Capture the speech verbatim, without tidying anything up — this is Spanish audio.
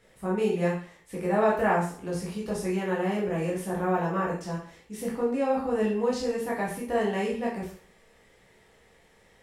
Familia se quedaba atrás, los hijitos seguían a la hembra y él cerraba la marcha y se escondía abajo del muelle de esa casita en la isla que